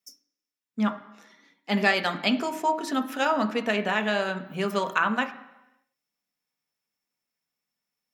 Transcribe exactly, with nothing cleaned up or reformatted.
Ja. En ga je dan enkel focussen op vrouwen? Want ik weet dat je daar, eh, heel veel aandacht